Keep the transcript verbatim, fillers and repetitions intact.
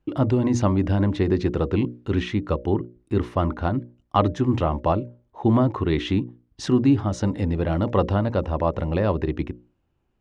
അദ്വാനി സംവിധാനം ചെയ്ത ചിത്രത്തിൽ ഋഷി കപൂർ, ഇർഫാൻ ഖാൻ, അർജുൻ രാംപാൽ, ഹുമ ഖുറേഷി, ശ്രുതി ഹാസൻ എന്നിവരാണ് പ്രധാന കഥാപാത്രങ്ങളെ അവതരിപ്പിക്കുന്നത്.